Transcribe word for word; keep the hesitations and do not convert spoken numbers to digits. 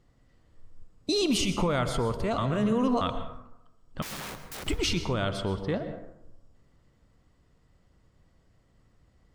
İyi bir şey koyarsa ortaya, Amren yorul abi. Kötü bir şey koyarsa ortaya,